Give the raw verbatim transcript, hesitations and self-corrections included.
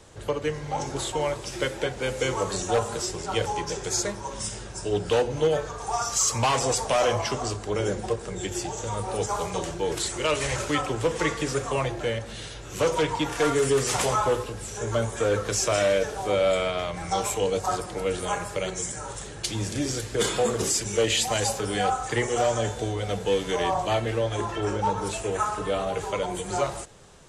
Твърдим гласуването П П Д Б в сблъска с ГЕРБ и Д П С. Удобно смаза с парен чук за пореден път амбициите на толкова много български граждани, които въпреки законите, въпреки тегавия закон, който в момента касаят на условията за провеждане на референдуми, излизаха, помните си две хиляди и шестнадесета година, три милиона и половина българи, два милиона и половина гласуваха тогава на референдум за.